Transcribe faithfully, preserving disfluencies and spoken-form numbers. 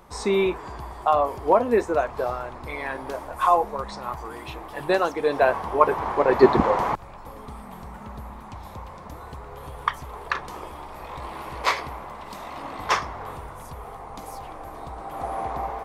see uh, what it is that I've done and how it works in operation. And then I'll get into what, it, what I did to build it.